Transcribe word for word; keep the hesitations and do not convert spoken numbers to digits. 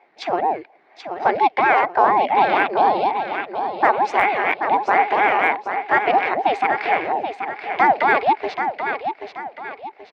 ฉุนคนไม่กล้าก็ไม่กล้านี่ความอุตสาหะและความกล้าก็เป็นคำในสำคัญต้องกล้าเรียกต้องกล้าเรียกต้องกล้าเรียก